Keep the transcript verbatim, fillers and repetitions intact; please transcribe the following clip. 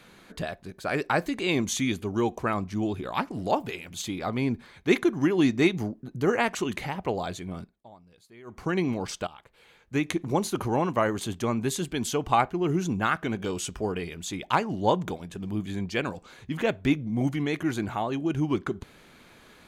tactics. I, I think A M C is the real crown jewel here. I love A M C. I mean, they could really, they've, they're actually capitalizing on, on this. They are printing more stock. They could, once the coronavirus is done, this has been so popular, who's not going to go support A M C? I love going to the movies in general. You've got big movie makers in Hollywood who would